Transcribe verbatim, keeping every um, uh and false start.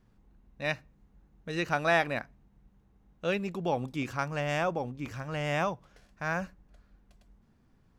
เนี่ยไม่ใช่ครั้งแรกเนี่ยเอ้ยนี่กูบอกมึงกี่ครั้งแล้วบอกมึงกี่ครั้งแล้วฮะ